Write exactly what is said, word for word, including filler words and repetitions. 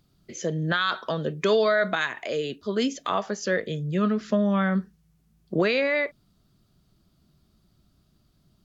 It's a knock on the door by a police officer in uniform. Where